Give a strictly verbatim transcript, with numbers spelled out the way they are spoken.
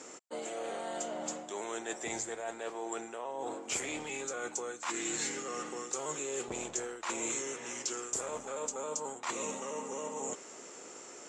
Doing the things that I never would know. Treat me like what these. Don't get me dirty. Love, love, love on me.